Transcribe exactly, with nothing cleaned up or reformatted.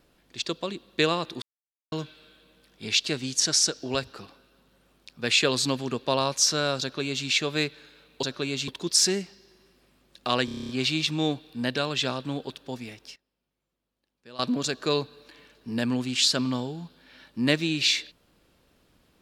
Když to Pilát uslyšel, ještě více se ulekl. Vešel znovu do paláce a řekl Ježíšovi, řekl Ježíš, odkud jsi? Ale Ježíš mu nedal žádnou odpověď. Pilát mu řekl, nemluvíš se mnou? Nevíš,